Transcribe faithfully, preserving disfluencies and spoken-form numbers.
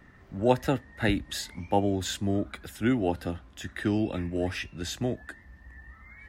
Water pipes bubble smoke through water to cool and wash the smoke.